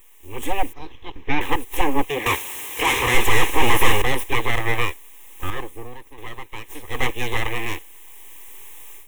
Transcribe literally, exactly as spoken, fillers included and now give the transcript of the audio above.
मुझे आपकी बेहद जरूरत है। क्या हमारे जगह को नजरअंदाज किया जा रहा है और जरूरत से ज्यादा टैक्सेस अदा किए जा रहे हैं।